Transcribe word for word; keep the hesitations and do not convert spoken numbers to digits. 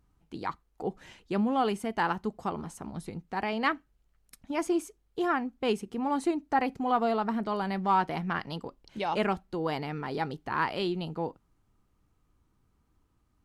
jakku. Ja mulla oli se täällä Tukholmassa mun synttäreinä. Ja siis ihan basic. Mulla on synttärit, mulla voi olla vähän tollainen vaate, että mä niinku erottuu enemmän ja mitään. Ei niinku...